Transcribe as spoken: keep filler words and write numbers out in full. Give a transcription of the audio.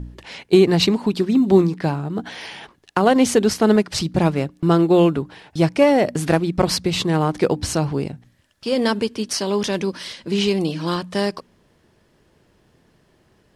i našim chuťovým buňkám. Ale než se dostaneme k přípravě mangoldu, jaké zdraví prospěšné látky obsahuje? Je nabitý celou řadu výživných látek.